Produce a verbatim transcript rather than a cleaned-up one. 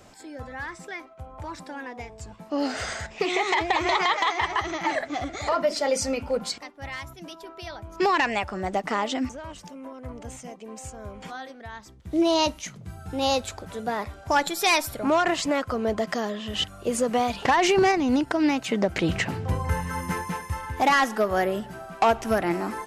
I odrasle, poštovana deco. Uh. Obećali su mi kuće. Kad porastem, bit ću pilot. Moram nekome da kažem. Zašto moram da sedim sam? Volim raspust. Neću. Neću kod zubara. Hoću sestru. Moraš nekome da kažeš. Izaberi. Kaži meni, nikom neću da pričam. Razgovori. Otvoreno.